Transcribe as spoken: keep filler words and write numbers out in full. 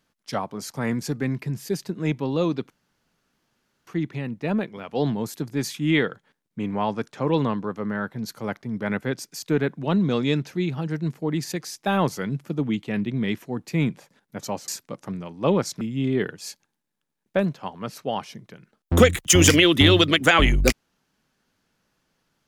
Jobless claims have been consistently below the pre-pandemic level most of this year. Meanwhile, the total number of Americans collecting benefits stood at one million three hundred forty-six thousand for the week ending May fourteenth. That's also but from the lowest in years. Ben Thomas, Washington. Quick, choose a meal deal with McValue.